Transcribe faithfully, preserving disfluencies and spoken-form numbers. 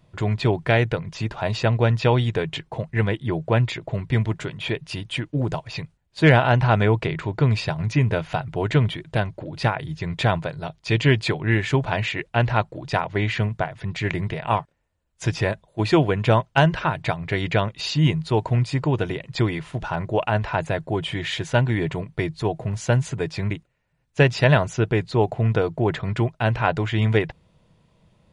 中就该等集团相关交易的指控，认为有关指控并不准确及具误导性。虽然安踏没有给出更详尽的反驳证据，但股价已经站稳了。截至九日收盘时，安踏股价微升 百分之零点二。此前，虎嗅文章安踏长着一张吸引做空机构的脸就已复盘过安踏在过去十三个月中被做空三次的经历。在前两次被做空的过程中，安踏都是因为